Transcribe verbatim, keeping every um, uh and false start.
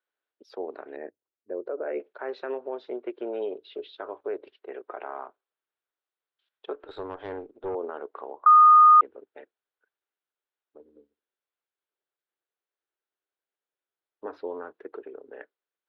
そうだね。で、お互い会社の方針的に出社が増えてきてるから、ちょっとその辺どうなるかわかんないけどね。うん、まあそうなってくるよね。